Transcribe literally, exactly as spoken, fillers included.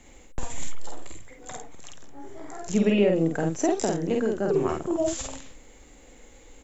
юбилейный концерт олега газманова.